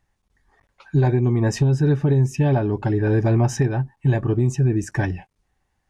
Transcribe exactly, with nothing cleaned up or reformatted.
La denominación hace referencia a la localidad de Balmaceda, en la provincia de Vizcaya.